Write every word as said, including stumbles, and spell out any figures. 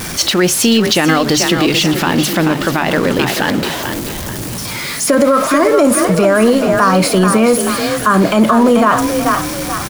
to receive general distribution funds from the Provider Relief Fund? So the requirements vary by phases, um, and only that